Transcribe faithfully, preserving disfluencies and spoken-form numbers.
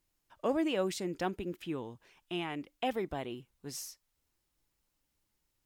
over the ocean dumping fuel, and everybody was